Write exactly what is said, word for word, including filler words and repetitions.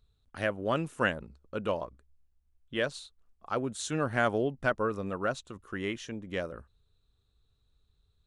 I have one friend, a dog. Yes, I would sooner have Old Pepper than the rest of creation together.